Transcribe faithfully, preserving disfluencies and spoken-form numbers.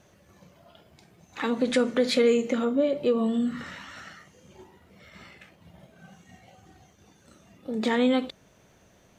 আমাকে জবটা ছেড়ে দিতে হবে এবং জানি না